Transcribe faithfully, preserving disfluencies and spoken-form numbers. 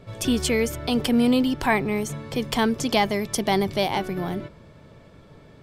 teachers, and community partners could come together to benefit everyone.